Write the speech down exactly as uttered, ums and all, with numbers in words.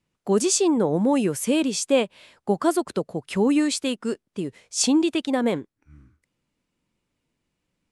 ご自身の思いを整理してご家族とこう共有していくっていう心理的な面、